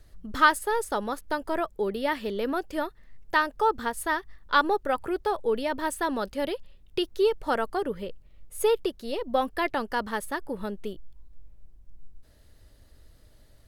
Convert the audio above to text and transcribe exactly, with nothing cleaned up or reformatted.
ଭାଷା ସମସ୍ତଙ୍କର ଓଡ଼ିଆ ହେଲେ ମଧ୍ୟ ତାଙ୍କ ଭାଷା ଆମ ପ୍ରକୃତ ଓଡ଼ିଆ ଭାଷା ମଧ୍ୟରେ ଟିକିଏ ଫରକ ରୁହେ, ସେ ଟିକିଏ ବଙ୍କାଟଙ୍କା ଭାଷା କୁହନ୍ତି ।